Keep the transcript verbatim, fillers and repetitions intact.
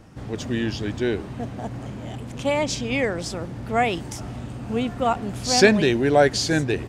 which we usually do. Yeah. Cashiers are great. We've gotten friendly. Cindy, we like Cindy.